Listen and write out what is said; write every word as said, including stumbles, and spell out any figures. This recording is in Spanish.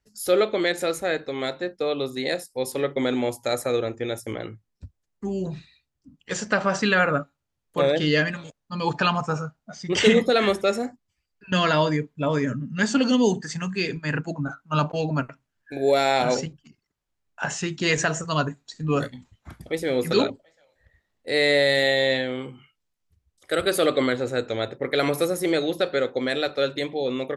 ¿Solo comer salsa de tomate todos los días o solo comer mostaza durante una semana? Uh, esa está fácil, la verdad, A porque ver, ya a mí no, me no me gusta la mostaza, así ¿no te que gusta la mostaza? no, la odio, la odio. No es solo que no me guste, sino que me repugna, no la puedo comer. Wow. Así que, así que salsa de tomate, sin duda. A mí sí me ¿Y gusta la... tú? Eh, creo que solo comer salsa de tomate, porque la mostaza sí me gusta, pero comerla todo el tiempo no creo